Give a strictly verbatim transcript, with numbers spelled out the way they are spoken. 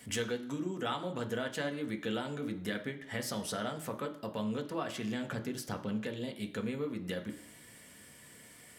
जगद्गुरू रामभद्राचार्य विकलांग विद्यापीठ हें संवसारांत फकत अपंगत्व आशिल्ल्यां खातीर स्थापन केल्लें एकमेव विद्यापीठ.